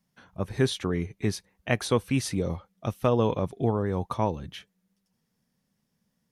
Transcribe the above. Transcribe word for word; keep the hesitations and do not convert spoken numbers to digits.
of History is ex officio a Fellow of Oriel College.